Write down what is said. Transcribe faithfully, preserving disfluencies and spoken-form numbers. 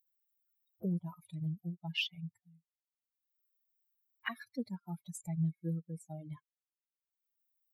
oder auf deinen Oberschenkeln. Achte darauf, dass deine Wirbelsäule